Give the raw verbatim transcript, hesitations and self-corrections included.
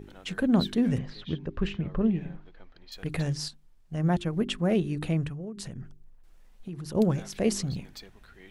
But you could not do this with the push-me-pull-you, because no matter which way you came towards him, he was always facing you.